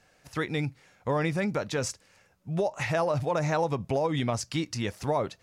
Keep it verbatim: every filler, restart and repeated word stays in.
threatening or anything, but just what hell, what a hell of a blow you must get to your throat